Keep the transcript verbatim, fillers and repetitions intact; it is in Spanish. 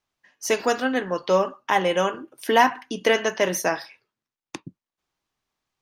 Se encuentran el motor, alerón, flap y tren de aterrizaje.